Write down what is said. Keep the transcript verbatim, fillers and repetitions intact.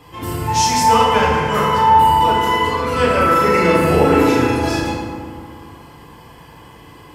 She's not badly hurt, but we can't have her picking up more injuries.